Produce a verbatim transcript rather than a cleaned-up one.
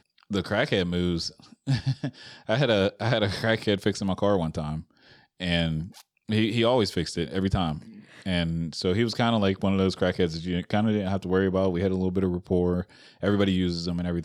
the crackhead moves. I had a I had a crackhead fixing my car one time, and he, he always fixed it every time. And so he was kind of like one of those crackheads that you kind of didn't have to worry about. We had a little bit of rapport. Everybody uses them and everything.